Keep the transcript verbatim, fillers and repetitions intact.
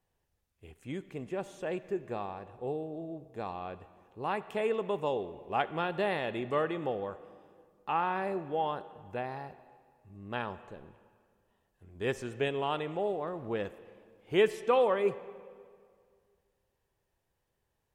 If you can just say to God, oh God, like Caleb of old, like my daddy, Bertie Moore, I want that mountain. And this has been Lonnie Moore with his story.